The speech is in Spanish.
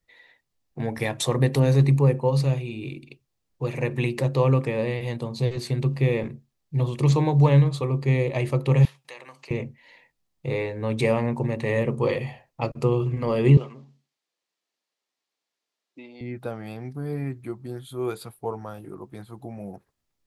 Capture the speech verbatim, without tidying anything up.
como que absorbe todo ese tipo de cosas y pues replica todo lo que ves. Entonces siento que nosotros somos buenos, solo que hay factores externos que eh, nos llevan a cometer pues actos no debidos, ¿no? Y también, pues, yo pienso de esa forma, yo lo pienso como